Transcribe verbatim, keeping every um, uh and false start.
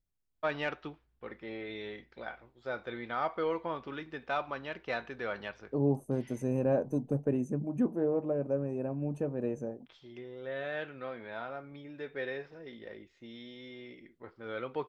bañar tú, porque, claro, o sea, terminaba peor cuando tú le intentabas bañar que antes de bañarse. Uf, entonces era, tu, tu experiencia es mucho peor, la verdad, me diera mucha pereza. Claro, no, y me daba la mil de pereza y ahí sí, pues me duele un